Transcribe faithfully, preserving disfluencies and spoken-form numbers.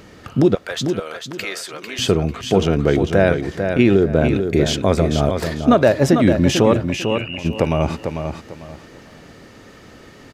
Budapestről, Budapestről készül a műsorunk, Pozsonyba jut el, élőben, élőben és azonnal. És azonnal. Na de ez egy űrműsor, mondtam a...